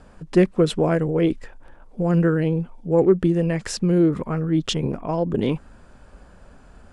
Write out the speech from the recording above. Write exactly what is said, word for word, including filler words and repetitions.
Dick was wide awake, wondering what would be the next move on reaching Albany.